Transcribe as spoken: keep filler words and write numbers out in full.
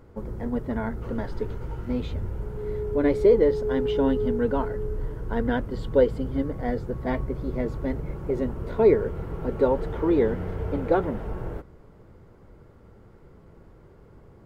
and within our domestic nation. When I say this, I'm showing him regard. I'm not displacing him as the fact that he has spent his entire adult career in government.